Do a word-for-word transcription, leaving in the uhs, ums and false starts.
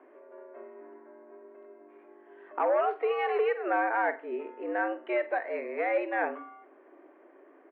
Awalos tingan lirna aki inangketa egay nang.